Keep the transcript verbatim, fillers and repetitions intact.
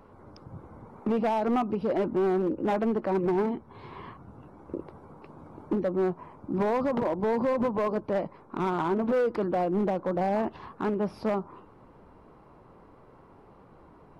விகாரமா நடந்துக்காம இந்த போக போகோபபோகத்தை அனுபவிக்கிறதா இருந்தா கூட அந்த